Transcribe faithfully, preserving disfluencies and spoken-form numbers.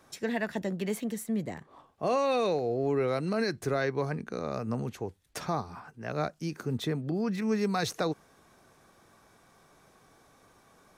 산책을 하러 가던 길에 생겼습니다. 어, 오래간만에 드라이브 하니까 너무 좋다. 내가 이 근처에 무지무지 맛있다고.